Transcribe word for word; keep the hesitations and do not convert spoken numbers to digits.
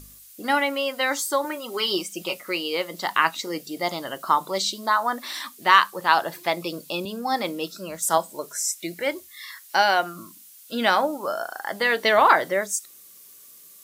You know what I mean? There are so many ways to get creative and to actually do that and accomplishing that one, that without offending anyone and making yourself look stupid. Um, you know, uh, there there are. There's